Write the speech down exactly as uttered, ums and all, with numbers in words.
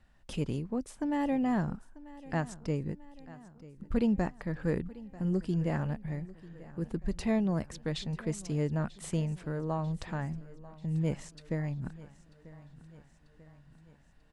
"Kitty, what's the matter now?" asked David, putting back her hood and looking down at her with the paternal expression Christie had not seen for a long time and missed very much.